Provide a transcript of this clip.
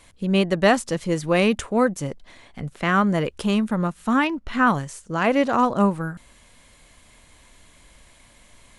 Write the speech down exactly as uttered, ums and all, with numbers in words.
He made the best of his way towards it, and found that it came from a fine palace lighted all over.